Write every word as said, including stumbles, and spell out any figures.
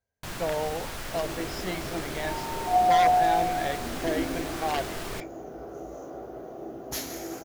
goal of this season against Fulham at Craven Cottage.